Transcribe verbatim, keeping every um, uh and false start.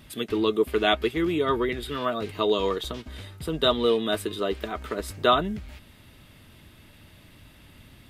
Let's make the logo for that. But here we are. We're just gonna write like hello or some some dumb little message like that. Press done.